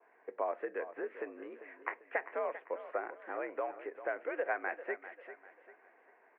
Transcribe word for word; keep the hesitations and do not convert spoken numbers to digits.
est passé de dix virgule cinq à quatorze pour cent. Ah oui. Donc, c'est un peu dramatique.